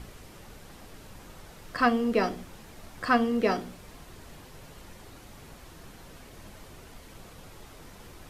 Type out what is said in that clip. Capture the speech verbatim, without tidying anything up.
강변, 강변